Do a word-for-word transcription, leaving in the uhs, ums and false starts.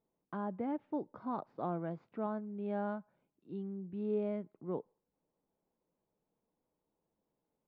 are there food courts or restaurant near Imbiah Road